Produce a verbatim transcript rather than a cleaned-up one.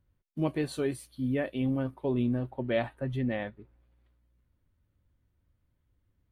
Uma pessoa esquia em uma colina coberta de neve.